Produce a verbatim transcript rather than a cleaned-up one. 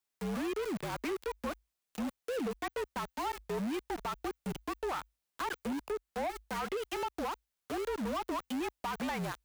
ᱜᱟᱫᱮᱞ ᱡᱚᱠᱷᱚᱱ ᱪᱩᱠᱛᱤ ᱞᱮᱠᱟᱛᱮ ᱛᱟᱯᱟᱣᱟᱱ ᱠᱟᱹᱢᱤᱭᱟᱹ ᱠᱚ ᱵᱟᱠᱚ ᱪᱤᱱᱦᱟᱹ ᱠᱚᱣᱟ ᱟᱨ ᱩᱱᱠᱩ ᱠᱚᱢ ᱠᱟᱹᱣᱰᱤ ᱮᱢᱟ ᱠᱚᱣᱟ, ᱩᱱᱫᱚ ᱱᱚᱣᱟ ᱫᱚ ᱤᱧᱮ ᱯᱟᱜᱞᱟᱧᱟ ᱾